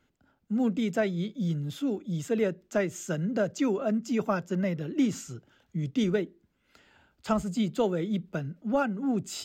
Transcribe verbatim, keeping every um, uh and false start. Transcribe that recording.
目的在于引述以色列在神的救恩计划之内的历史与地位。创世纪作为一本万物起